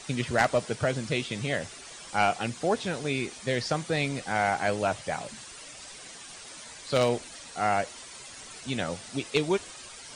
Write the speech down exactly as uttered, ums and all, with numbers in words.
can just wrap up the presentation here. Uh, unfortunately, there's something uh, I left out. So, uh, you know, we, it would